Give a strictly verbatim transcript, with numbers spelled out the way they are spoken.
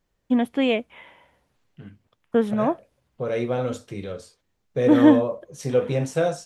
y no estudié. Mm. Pues Por ahí, no. por ahí van los tiros. Pero si lo piensas,